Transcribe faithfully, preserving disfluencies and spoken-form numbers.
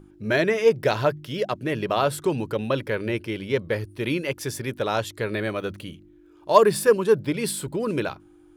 मैंने एक गाहक की अपने लिबास को मुकम्मल करने के लिए बेहतरीन एक्सेसरी तलाश करने में मदद की और इससे मुझे दिली सुकून मिला।